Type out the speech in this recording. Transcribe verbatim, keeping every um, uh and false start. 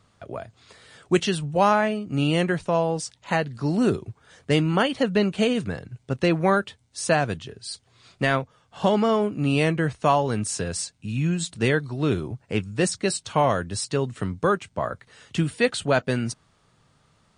that way, which is why Neanderthals had glue. They might have been cavemen, but they weren't savages. Now, Homo neanderthalensis used their glue, a viscous tar distilled from birch bark, to fix weapons